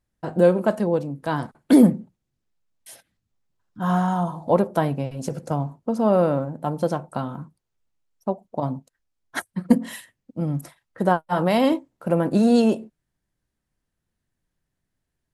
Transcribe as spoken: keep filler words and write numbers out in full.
넓은 카테고리니까. 아, 어렵다, 이게, 이제부터. 소설, 남자 작가, 서구권. 음, 그 다음에, 그러면 이